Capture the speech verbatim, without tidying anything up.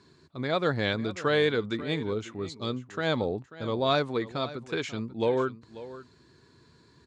On the other hand, the trade of the English was untrammeled, and a lively competition lowered